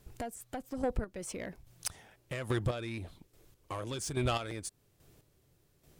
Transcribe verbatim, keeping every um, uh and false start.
That's that's the whole purpose here. Everybody, our listening audience,